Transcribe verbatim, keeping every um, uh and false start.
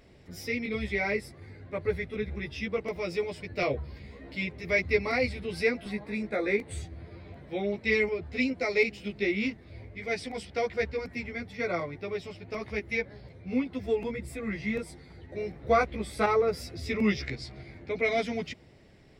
cem milhões de reais para a Prefeitura de Curitiba para fazer um hospital que vai ter mais de duzentos e trinta leitos, vão ter trinta leitos de U T I e vai ser um hospital que vai ter um atendimento geral. Então vai ser um hospital que vai ter muito volume de cirurgias com quatro salas cirúrgicas. Então para nós é um motivo